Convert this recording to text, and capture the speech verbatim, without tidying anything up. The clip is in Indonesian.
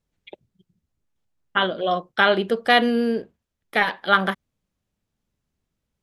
Kalau lokal itu kan Kak, langkah